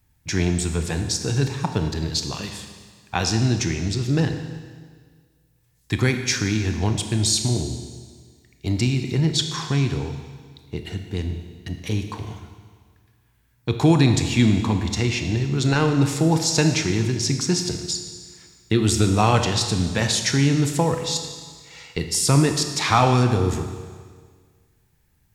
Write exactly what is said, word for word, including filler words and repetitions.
dreams of events that had happened in its life, as in the dreams of men. The great tree had once been small. Indeed, in its cradle, it had been an acorn. According to human computation, it was now in the fourth century of its existence. It was the largest and best tree in the forest. Its summit towered over